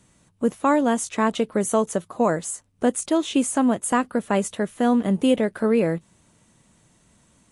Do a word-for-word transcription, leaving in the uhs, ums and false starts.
With far less tragic results of course, but still she somewhat sacrificed her film and theater career.